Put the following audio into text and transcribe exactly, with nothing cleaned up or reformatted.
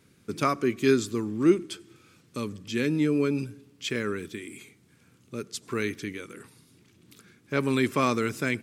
The topic is the root of genuine charity. Let's pray together. Heavenly Father, thank